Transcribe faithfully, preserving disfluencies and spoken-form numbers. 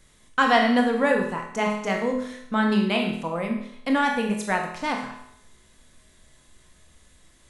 I've had another row with that deaf devil, my new name for him, and I think it's rather clever.